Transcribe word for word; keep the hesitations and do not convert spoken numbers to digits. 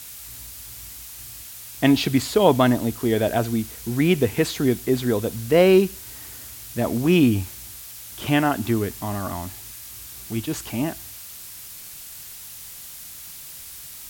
And it should be so abundantly clear that as we read the history of Israel, that they, that we cannot do it on our own. We just can't.